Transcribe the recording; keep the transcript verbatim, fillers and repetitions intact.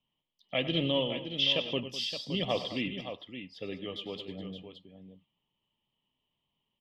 I didn't know, I didn't know shepherds, shepherds knew how to read. Knew how to read, said the girl's voice behind them.